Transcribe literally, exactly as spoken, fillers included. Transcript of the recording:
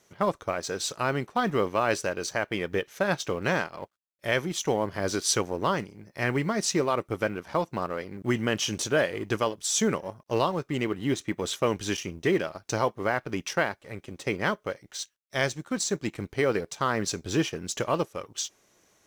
health crisis, I'm inclined to advise that it's happening a bit faster now. Every storm has its silver lining, and we might see a lot of preventative health monitoring we'd mentioned today developed sooner, along with being able to use people's phone positioning data to help rapidly track and contain outbreaks, as we could simply compare their times and positions to other folks.